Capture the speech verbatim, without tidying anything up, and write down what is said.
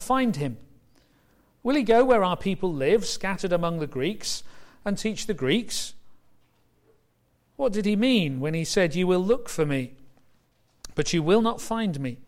find him? Will he go where our people live, scattered among the Greeks, and teach the Greeks? What did he mean when he said, you will look for me, but you will not find me?